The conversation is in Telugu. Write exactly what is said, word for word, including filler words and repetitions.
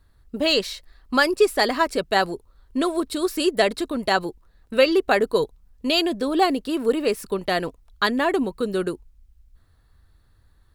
భేష్, మంచి సలహా చెప్పావు. నువ్వు చూసి దడుచుకుంటావు. వెళ్ళి పడుకో. నేను దూలానికి ఉరి వేసుకుంటాను, అన్నాడు ముకుందుడు.